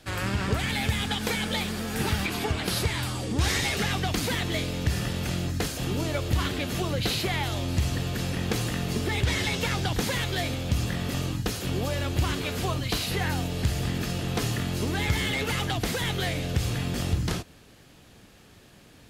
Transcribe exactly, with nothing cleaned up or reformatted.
Rally round the family, pocket full of shells. Rally round the family, with a pocket full of shells. They rally round the family, with a pocket full of shells. They rally round the family.